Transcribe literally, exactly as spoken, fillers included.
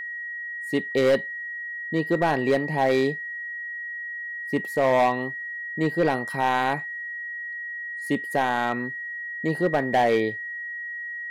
สิบเอ็ดนี่คือบ้านเรียนไทยสิบสองนี่คือหลังคาสิบสามนี่คือบันได